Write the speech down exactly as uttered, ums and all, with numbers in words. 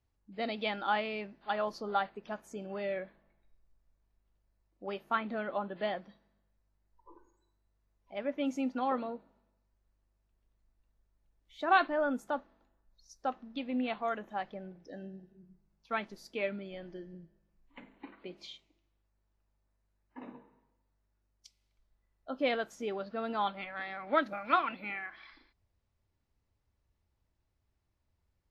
then again, I I also like the cutscene where we find her on the bed. Everything seems normal. Shut up, Helen! Stop, stop giving me a heart attack and and trying to scare me and and bitch. Okay, let's see what's going on here. What's going on here?